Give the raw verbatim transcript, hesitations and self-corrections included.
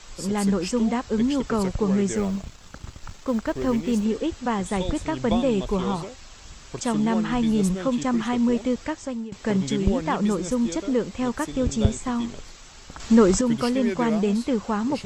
là nội dung đáp ứng nhu cầu của người dùng, cung cấp thông tin hữu ích và giải quyết các vấn đề của họ. Trong năm hai nghìn không trăm hai mươi tư, các doanh nghiệp cần chú ý tạo nội dung chất lượng theo các tiêu chí sau. Nội dung có liên quan đến từ khóa mục